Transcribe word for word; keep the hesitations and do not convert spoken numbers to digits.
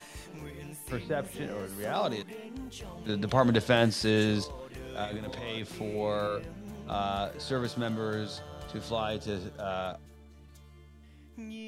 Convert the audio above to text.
perception or reality, the Department of Defense is uh, going to pay for uh, service members to fly to uh,